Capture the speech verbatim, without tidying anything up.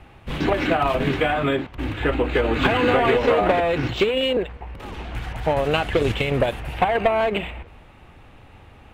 Switch now, he's gotten a triple kill. I don't know honestly, but Gene, well not really Gene, but Firebug